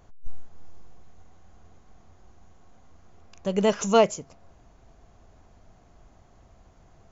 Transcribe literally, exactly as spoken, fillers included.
тогда хватит